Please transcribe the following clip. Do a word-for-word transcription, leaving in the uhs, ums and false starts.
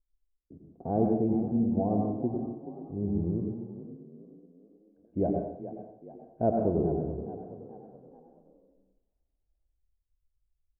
I think he wants to. Mm-hmm. Yeah, absolutely.